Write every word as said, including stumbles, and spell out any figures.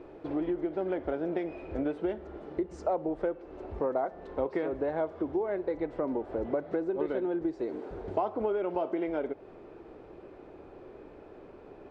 Will you give them like presenting in this way? It's a buffet product. Okay. So they have to go and take it from buffet, but presentation right. will be same. பார்க்கும்போதே ரொம்ப appealing-ஆ இருக்கு.